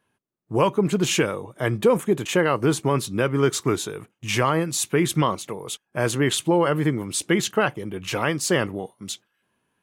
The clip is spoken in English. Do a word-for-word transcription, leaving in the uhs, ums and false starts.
Welcome to the show, and don't forget to check out this month's Nebula exclusive, Giant Space Monsters, as we explore everything from Space Kraken to giant sandworms.